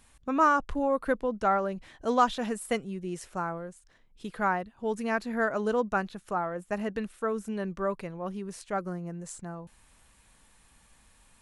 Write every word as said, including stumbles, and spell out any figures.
"Mamma, poor crippled darling, Elisha has sent you these flowers," he cried, holding out to her a little bunch of flowers that had been frozen and broken while he was struggling in the snow.